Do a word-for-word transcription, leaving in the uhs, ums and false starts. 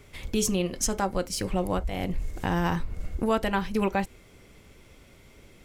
Disneyn satavuotisjuhlavuoteen ää, vuotena julkaistiin